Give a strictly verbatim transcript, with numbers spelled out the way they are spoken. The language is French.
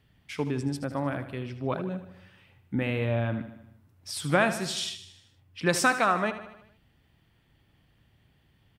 show business, mettons, euh, que je vois, là. Mais euh, souvent, c'est, je, je le sens quand même.